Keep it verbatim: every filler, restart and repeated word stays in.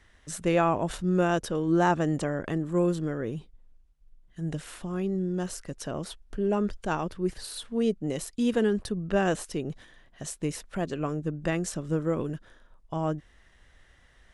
They are of myrtle, lavender, and rosemary, and the fine muscatels plumped out with sweetness even unto bursting, as they spread along the banks of the Rhone, are